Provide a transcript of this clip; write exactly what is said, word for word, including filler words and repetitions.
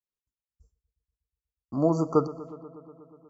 музыка